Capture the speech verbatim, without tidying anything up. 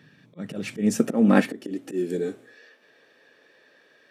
aquela experiência traumática que ele teve, né?